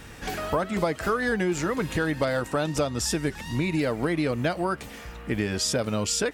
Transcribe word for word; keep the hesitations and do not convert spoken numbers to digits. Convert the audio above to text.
Brought to you by Courier Newsroom and carried by our friends on the Civic Media Radio Network. It is seven oh six.